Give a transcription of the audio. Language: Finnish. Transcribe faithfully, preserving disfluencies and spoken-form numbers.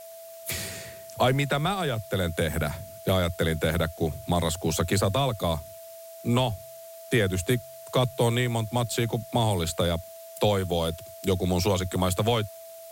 Ai mitä mä ajattelen tehdä ja ajattelin tehdä, kun marraskuussa kisat alkaa? No, tietysti katsoo niin monta matsia kuin mahdollista ja toivoo, että joku mun suosikkimaista voittaa.